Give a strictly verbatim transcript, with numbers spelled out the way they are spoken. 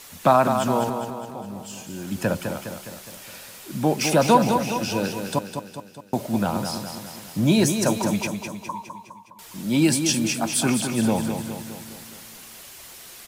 bardzo pomóc literatura. Bo świadomość, że to, to, to wokół nas nie jest całkowicie, nie jest czymś absolutnie nowym.